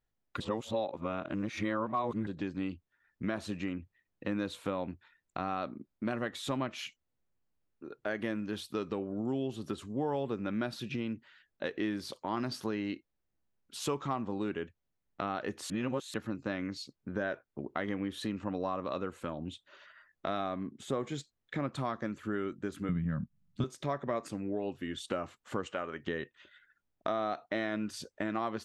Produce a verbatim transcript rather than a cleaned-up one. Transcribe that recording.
because so salt of that and share about the Disney messaging in this film. Uh, matter of fact, so much, again, this the, the rules of this world and the messaging is honestly so convoluted. Uh, it's, you know, what's different things that, again, we've seen from a lot of other films. Um, so just kind of talking through this movie here. Let's talk about some worldview stuff first out of the gate. Uh, and and obviously